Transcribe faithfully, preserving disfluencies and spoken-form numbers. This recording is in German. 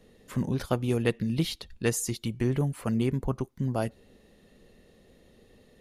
Von ultraviolettem Licht lässt sich die Bildung von Nebenprodukten weiter